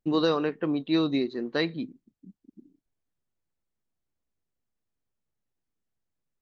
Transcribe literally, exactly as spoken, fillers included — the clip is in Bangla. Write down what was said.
বোধহয় অনেকটা মিটিয়েও দিয়েছেন, তাই কি?